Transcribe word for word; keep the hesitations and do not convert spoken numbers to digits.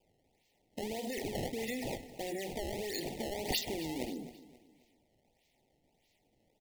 Another is Swedish and her father is Paul Schwingman.